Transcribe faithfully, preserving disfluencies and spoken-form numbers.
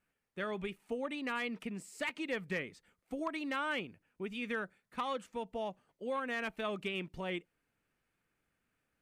There will be forty-nine consecutive days, forty-nine, with either college football or an N F L game played.